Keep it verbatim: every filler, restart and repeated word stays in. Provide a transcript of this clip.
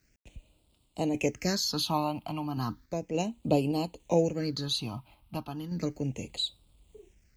En aquest cas se solen anomenar poble, veïnat o urbanització, depenent del context.